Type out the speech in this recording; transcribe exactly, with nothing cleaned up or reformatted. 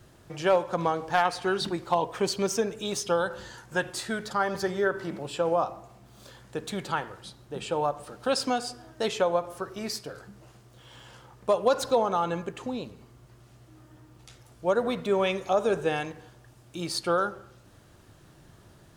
Joke among pastors, we call Christmas and Easter the two times a year people show up. The two-timers. They show up for Christmas, they show up for Easter. But what's going on in between? What are we doing other than Easter